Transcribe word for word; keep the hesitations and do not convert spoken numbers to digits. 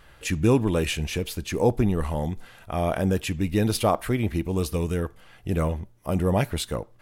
that you build relationships, that you open your home, uh, and that you begin to stop treating people as though they're, you know, under a microscope.